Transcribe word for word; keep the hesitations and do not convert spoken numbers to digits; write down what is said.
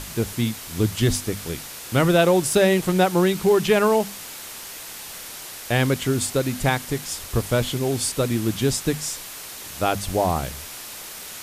defeat logistically. Remember that old saying from that Marine Corps general? Amateurs study tactics, professionals study logistics. That's why.